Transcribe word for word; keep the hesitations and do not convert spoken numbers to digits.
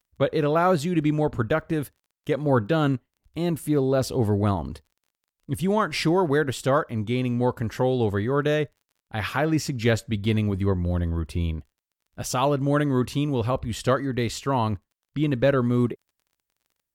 but it allows you to be more productive, get more done, and feel less overwhelmed. If you aren't sure where to start in gaining more control over your day, I highly suggest beginning with your morning routine. A solid morning routine will help you start your day strong, be in a better mood,